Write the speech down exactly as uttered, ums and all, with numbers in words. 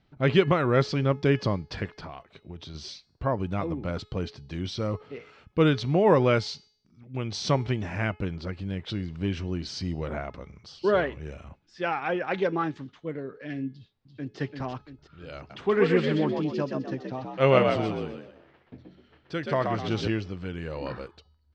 I get my wrestling updates on TikTok, which is probably not Ooh. the best place to do so. But it's more or less when something happens, I can actually visually see what happens. Right. So, yeah. Yeah, I, I get mine from Twitter and, and TikTok. Yeah. Twitter's usually more detailed than TikTok. Oh, absolutely. TikTok, TikTok is just, here's the video of it.